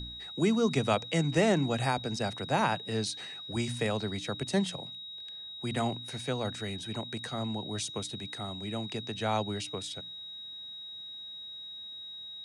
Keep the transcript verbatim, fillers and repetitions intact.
We will give up. And then what happens after that is we fail to reach our potential. We don't fulfill our dreams. We don't become what we're supposed to become. We don't get the job we were supposed to.